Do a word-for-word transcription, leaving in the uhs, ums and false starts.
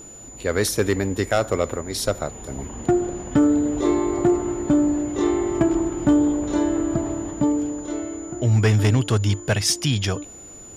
che aveste dimenticato la promessa fattami. Un benvenuto di prestigio